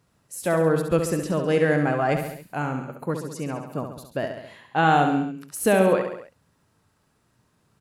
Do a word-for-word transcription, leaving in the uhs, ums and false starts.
Star Wars books until later in my life. Um, of course, I've seen all the films, but um, so